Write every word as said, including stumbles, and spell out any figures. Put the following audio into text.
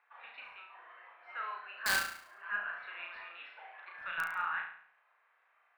fifty C. So we have we have a storage unit. It's solar powered.